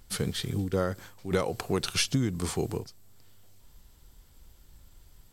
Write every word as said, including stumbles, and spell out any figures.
functie. Hoe, daar, hoe daarop wordt gestuurd bijvoorbeeld.